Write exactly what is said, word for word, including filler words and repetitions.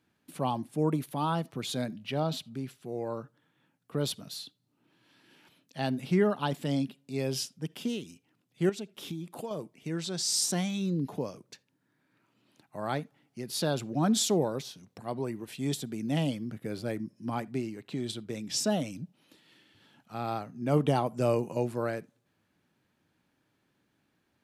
from forty-five percent just before Christmas. And here, I think, is the key. Here's a key quote. Here's a sane quote. All right? It says one source, who probably refused to be named because they might be accused of being sane, uh, no doubt, though, over at